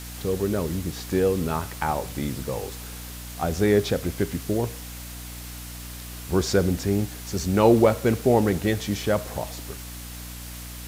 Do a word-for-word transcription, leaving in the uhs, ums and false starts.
October, no, you can still knock out these goals. Isaiah chapter fifty-four, verse seventeen says, no weapon formed against you shall prosper.